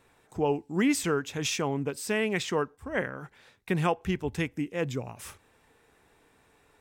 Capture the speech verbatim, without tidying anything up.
Quote, research has shown that saying a short prayer can help people take the edge off.